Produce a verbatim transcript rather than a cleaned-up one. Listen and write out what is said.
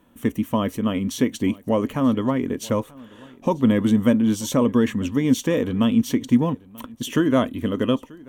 fifty-five to nineteen sixty, while the calendar righted itself, Hogmanay was invented as the celebration was reinstated in nineteen sixty-one. It's true that, you can look it up.